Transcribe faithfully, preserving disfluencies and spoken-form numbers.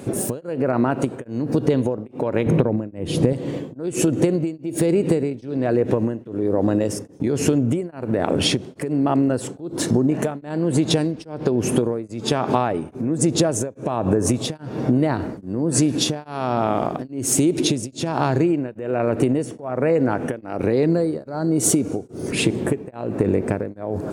fără gramatică nu putem vorbi corect românește. Noi suntem din diferite regiuni ale pământului românesc. Eu sunt din Ardeal și când m-am născut, bunica mea nu zicea niciodată usturoi, zicea ai. Nu zicea zăpadă, zicea nea. Nu zicea nisip, ci zicea arină, de la latinesc cu arena, că în arenă era nisipul. Și câte altele care mi-au